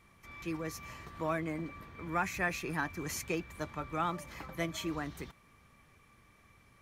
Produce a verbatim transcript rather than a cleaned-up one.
She was born in Russia. She had to escape the pogroms. Then she went to